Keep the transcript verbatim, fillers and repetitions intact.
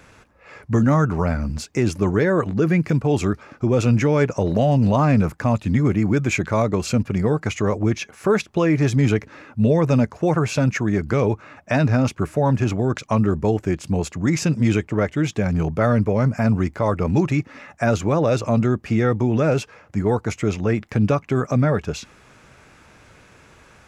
Bernard Rands is the rare living composer who has enjoyed a long line of continuity with the Chicago Symphony Orchestra, which first played his music more than a quarter century ago and has performed his works under both its most recent music directors, Daniel Barenboim and Riccardo Muti, as well as under Pierre Boulez, the orchestra's late conductor emeritus.